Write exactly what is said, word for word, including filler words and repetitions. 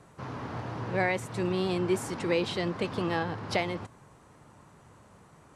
Whereas to me, in this situation, taking a Chinatown